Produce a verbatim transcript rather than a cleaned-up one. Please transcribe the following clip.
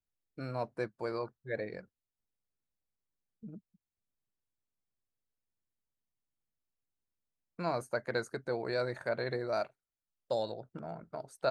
No te puedo creer. No, hasta crees que te voy a dejar heredar todo. No, no, está